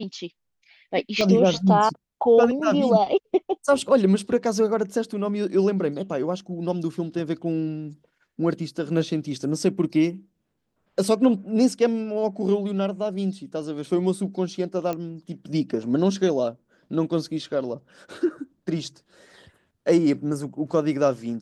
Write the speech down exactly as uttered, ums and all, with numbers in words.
Vinci. Bem, isto Código hoje Da está Vinci. com Código um Da Vinci. delay. Sabes que, olha, mas por acaso agora disseste o nome e eu, eu lembrei-me. Epá, eu acho que o nome do filme tem a ver com um, um artista renascentista, não sei porquê. Só que não, nem sequer me ocorreu Leonardo da Vinci, estás a ver? Foi o meu subconsciente a dar-me tipo dicas, mas não cheguei lá, não consegui chegar lá. Triste. Aí, mas o, o Código Da Vinci.